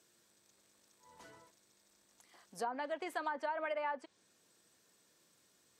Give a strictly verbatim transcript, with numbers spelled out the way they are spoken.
જામનગરથી સમાચાર મળી રહ્યા છે।